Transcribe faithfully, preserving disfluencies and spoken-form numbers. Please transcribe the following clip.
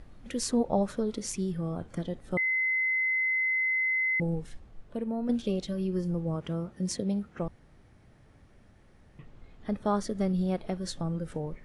It was so awful to see her that at first he didn't move, but a moment later he was in the water and swimming across and faster than he had ever swum before.